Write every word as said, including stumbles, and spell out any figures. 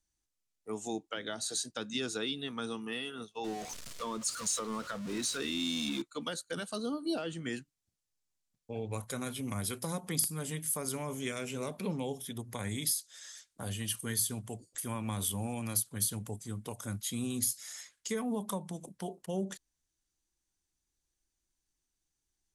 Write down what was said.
eu vou pegar sessenta dias aí, né, mais ou menos, vou dar uma descansada na cabeça e o que eu mais quero é fazer uma viagem mesmo. Pô, bacana demais. Eu tava pensando a gente fazer uma viagem lá para o norte do país, a gente conhecer um pouquinho o Amazonas, conhecer um pouquinho o Tocantins, que é um local pouco, pou- pouco